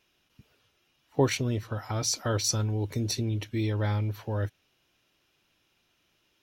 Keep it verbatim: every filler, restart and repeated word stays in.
Fortunately for us, our son will continue to be around for a